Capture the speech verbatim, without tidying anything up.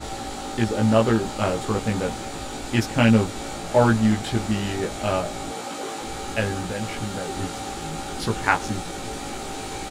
is another uh, sort of thing that is kind of argued to be uh, an invention that is surpassing